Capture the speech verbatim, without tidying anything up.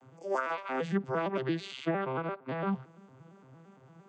Well, I should probably be shut up now.